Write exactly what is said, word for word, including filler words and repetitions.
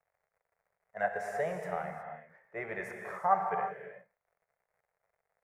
And at the same time, David is confident